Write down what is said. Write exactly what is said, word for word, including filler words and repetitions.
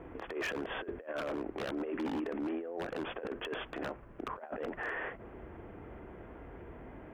station, sit down, you know, maybe eat a meal instead of just, you know, grabbing